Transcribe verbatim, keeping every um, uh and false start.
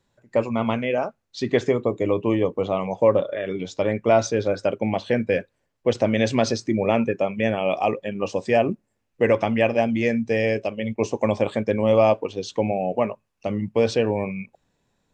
es una manera. Sí que es cierto que lo tuyo, pues a lo mejor el estar en clases, al estar con más gente, pues también es más estimulante también a- a- en lo social, pero cambiar de ambiente, también incluso conocer gente nueva, pues es como, bueno, también puede ser un,